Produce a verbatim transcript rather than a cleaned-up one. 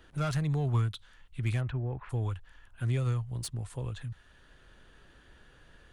Without any more words, he began to walk forward, and the other once more followed him.